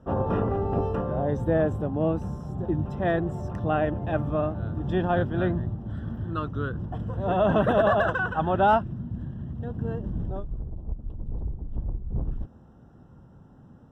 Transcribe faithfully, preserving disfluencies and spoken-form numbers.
Guys, that's the most intense climb ever. Yeah. Eugene, how are you feeling? Not good. Amoda? No good. No.